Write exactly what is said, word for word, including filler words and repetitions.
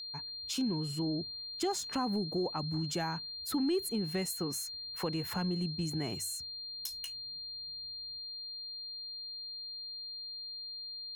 Chinonso just travel go Abuja to meet investors for their family business.